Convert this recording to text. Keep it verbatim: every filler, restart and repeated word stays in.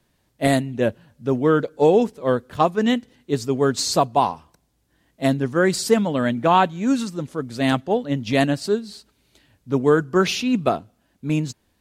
And uh, the word oath or covenant is the word sabah. And they're very similar. And God uses them, for example, in Genesis. The word Beersheba means